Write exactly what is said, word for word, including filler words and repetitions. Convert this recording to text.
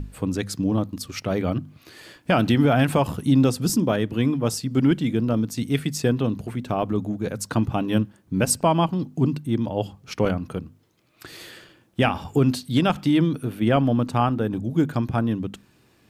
von sechs Monaten zu steigern. Ja, indem wir einfach ihnen das Wissen beibringen, was sie benötigen, damit sie effiziente und profitable Google Ads-Kampagnen messbar machen und eben auch steuern können. Ja, und je nachdem, wer momentan deine Google-Kampagnen betreibt,